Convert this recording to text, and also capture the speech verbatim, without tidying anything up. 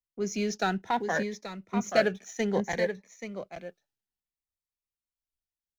was used on pop was art used on pop instead art of the single instead edit. of the single edit.